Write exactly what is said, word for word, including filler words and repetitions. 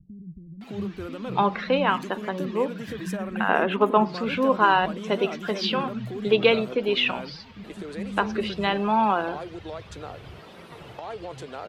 ancrée à un certain niveau. Euh, je repense toujours à cette expression « l'égalité des chances ». Parce que finalement, euh,